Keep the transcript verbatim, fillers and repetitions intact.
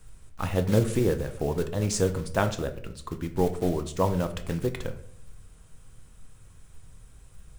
I had no fear, therefore, that any circumstantial evidence could be brought forward strong enough to convict her.